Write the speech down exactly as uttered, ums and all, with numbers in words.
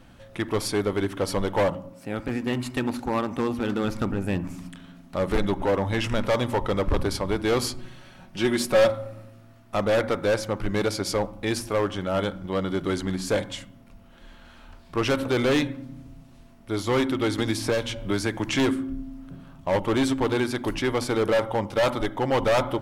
Que proceda a verificação de quórum. Senhor presidente, temos quórum, todos os vereadores estão presentes. Havendo o quórum regimentado, invocando a proteção de Deus, digo estar aberta a décima primeira sessão extraordinária do ano de dois mil e sete. Projeto de Lei dezoito barra dois mil e sete do Executivo. Autoriza o Poder Executivo a celebrar contrato de comodato